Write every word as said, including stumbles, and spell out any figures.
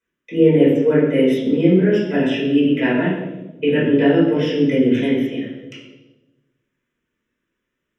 Tiene fuertes miembros para subir y cavar y reputado por su inteligencia.